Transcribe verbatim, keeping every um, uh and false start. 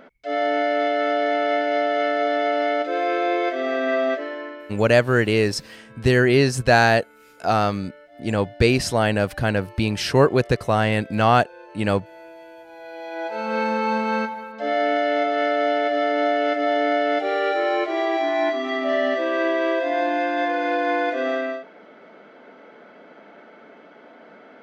Whatever it is, there is that, um, you know, baseline of kind of being short with the client, not, you know,